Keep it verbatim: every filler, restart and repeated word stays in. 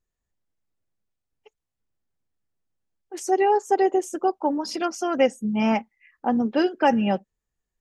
それはそれですごく面白そうですね。あの、文化によ